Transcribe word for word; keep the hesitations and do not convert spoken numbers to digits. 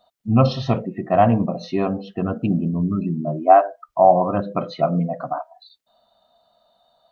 No se certificaran inversions que no tinguin un ús immediat o obres parcialment acabades.